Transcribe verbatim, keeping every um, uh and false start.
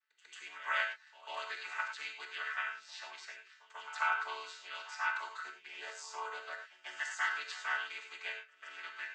between bread, or that you have to eat with your hands, shall we say. From tacos, you know, taco could be a sort of a, in the sandwich family if we get a little bit